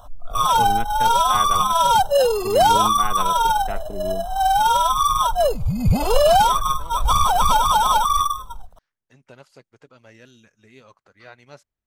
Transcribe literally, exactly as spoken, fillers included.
ادخل المكتب قاعد على مكتب طول اليوم، قاعد على اللابتوب بتاعك طول اليوم. انت نفسك بتبقى ميال لايه اكتر؟ يعني مثلا